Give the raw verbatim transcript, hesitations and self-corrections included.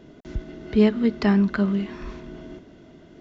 первый танковый